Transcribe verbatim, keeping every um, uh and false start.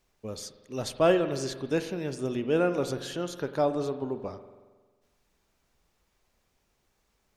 L'espai on es discuteixen i es deliberen les accions que cal desenvolupar.